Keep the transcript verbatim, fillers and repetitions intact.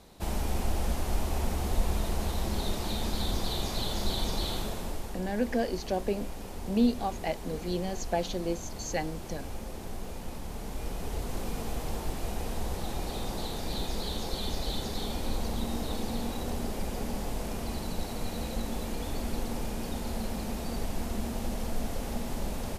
America is dropping me off at Novena Specialist Center.